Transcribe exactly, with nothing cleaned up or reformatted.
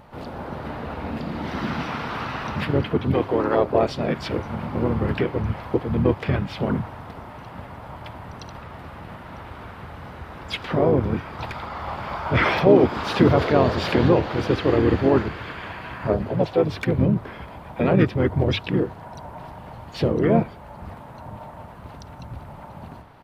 I forgot to put the milk order out last night, so I wasn't going to get one, open the milk can this morning. It's probably, I hope it's two half gallons of skim milk, because that's what I would have ordered. I'm almost out of skim milk, and I need to make more skyr. So yeah.